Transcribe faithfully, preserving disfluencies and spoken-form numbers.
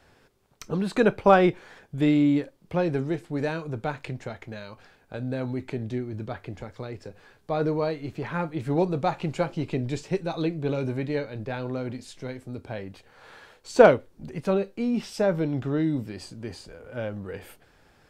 I'm just going to play the play the riff without the backing track now, and then we can do it with the backing track later. By the way, if you have if you want the backing track, you can just hit that link below the video and download it straight from the page. So it's on an E seven groove, this this um, riff.